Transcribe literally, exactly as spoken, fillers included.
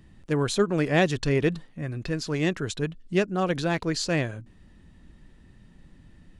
They were certainly agitated and intensely interested, yet not exactly sad.